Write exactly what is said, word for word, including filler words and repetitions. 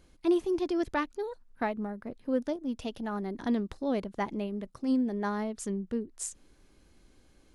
"Anything to do with Bracknell?" cried Margaret, who had lately taken on an unemployed of that name to clean the knives and boots.